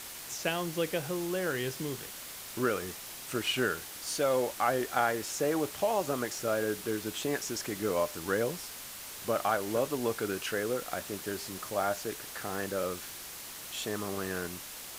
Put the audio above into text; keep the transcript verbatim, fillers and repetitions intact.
Sounds like a hilarious movie. Really, for sure. So I, I say with Paws I'm excited. There's a chance this could go off the rails, but I love the look of the trailer. I think there's some classic kind of Shyamalan